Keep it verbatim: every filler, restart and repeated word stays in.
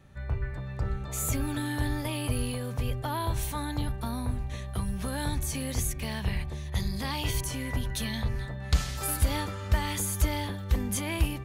Sooner or later you'll be off on your own, a world to discover, a life to begin. Step by step and day